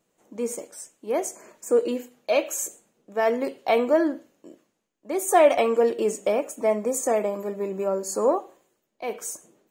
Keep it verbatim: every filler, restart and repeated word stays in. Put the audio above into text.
this x. Yes, so if x value angle, this side angle is x, then this side angle will be also x.